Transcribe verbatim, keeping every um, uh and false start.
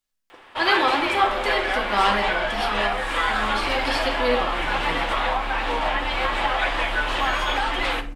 あ、でもアニサップテープとかあれば私はあの主役してくれるかな。